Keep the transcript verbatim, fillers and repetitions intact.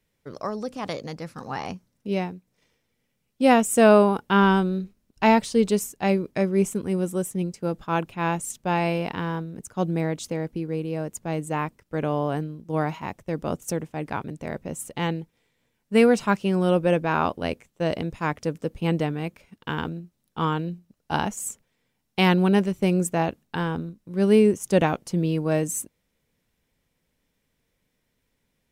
or, or look at it in a different way? Yeah. Yeah. So um, I actually just, I, I recently was listening to a podcast by, um, it's called Marriage Therapy Radio. It's by Zach Brittle and Laura Heck. They're both certified Gottman therapists. And they were talking a little bit about like the impact of the pandemic um, on us. And one of the things that um, really stood out to me was